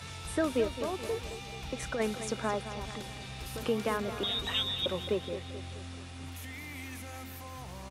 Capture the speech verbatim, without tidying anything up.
Sylvia Fulton? Exclaimed the surprised captain, looking down at the little figure.